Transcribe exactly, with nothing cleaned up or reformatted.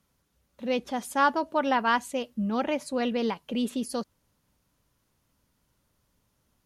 Rechazado por la base no resuelve la crisis social.